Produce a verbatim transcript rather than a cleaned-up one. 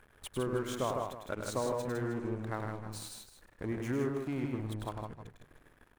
Sperger stopped at a solitary wooden townhouse, and he drew a key from his pocket.